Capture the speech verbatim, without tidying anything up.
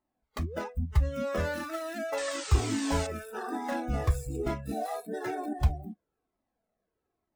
Together.